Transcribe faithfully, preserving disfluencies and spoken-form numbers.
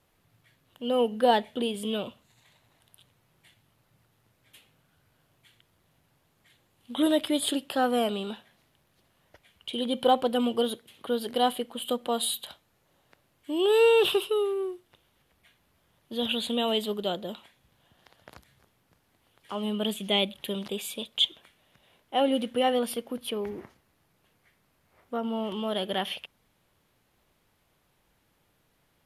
No, God, please, no. Glunak već lika vemima. Či ljudi propadamo kroz, kroz grafiku sto posto. Zašto sam ja ovaj zvuk dodao? Ali mi mrzi da editujem, da isečem. Evo ljudi, pojavila se kuća u... Vamo more grafike.